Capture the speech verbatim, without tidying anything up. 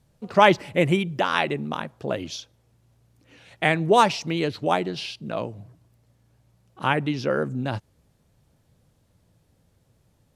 Christ, and he died in my place and washed me as white as snow. I deserve nothing.